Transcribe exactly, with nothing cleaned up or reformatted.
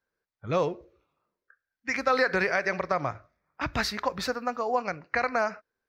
Halo? Jadi kita lihat dari ayat yang pertama. Apa sih kok bisa tentang keuangan? Karena